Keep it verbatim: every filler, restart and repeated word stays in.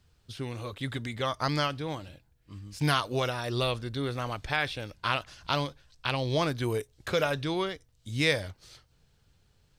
Suing hook. You could be gone. I'm not doing it. Mm-hmm. It's not what I love to do. It's not my passion. I don't. I don't. I don't want to do it. Could I do it? Yeah.